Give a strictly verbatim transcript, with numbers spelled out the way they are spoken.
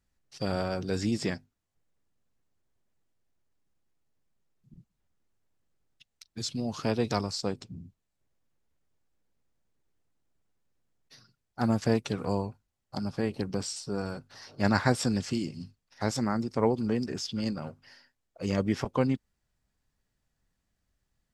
فلذيذ يعني. اسمه خارج على السيطرة. انا فاكر اه انا فاكر بس آه، يعني انا حاسس ان في حاسس ان عندي ترابط ما بين الاسمين، او يعني بيفكرني